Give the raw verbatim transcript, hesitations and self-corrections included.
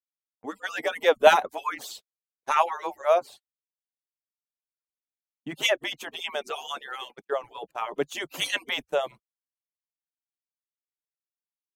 We're really going to give that voice power over us? You can't beat your demons all on your own with your own willpower, but you can beat them